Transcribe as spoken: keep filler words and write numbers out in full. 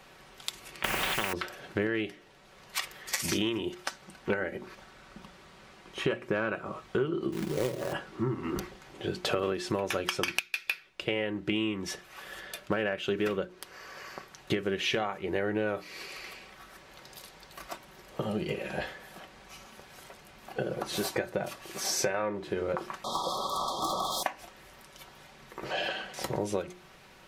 Smells very beany. Alright. Check that out. Ooh, yeah. Mm. Just totally smells like some canned beans. Might actually be able to give it a shot. You never know. Oh, yeah. Uh, it's just got that sound to it. It smells like